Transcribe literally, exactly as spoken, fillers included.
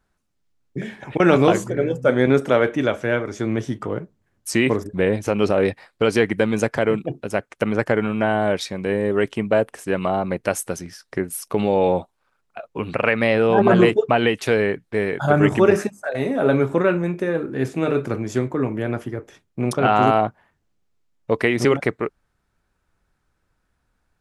Bueno, nosotros tenemos también nuestra Betty la Fea versión México, ¿eh? Sí, Por si- ve, esa no sabía. Pero sí, aquí también sacaron, o sea, aquí también sacaron una versión de Breaking Bad que se llama Metástasis, que es como un remedo A lo mal, he- mejor, mal hecho de, de, a de lo Breaking mejor Bad. es esa, ¿eh? A lo mejor realmente es una retransmisión colombiana, fíjate. Nunca le puse. Ah, ok, sí, Nunca- porque pro-